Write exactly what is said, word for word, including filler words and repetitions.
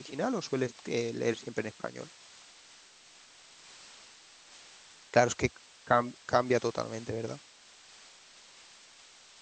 original o sueles eh, leer siempre en español? Claro, es que cam- cambia totalmente, ¿verdad?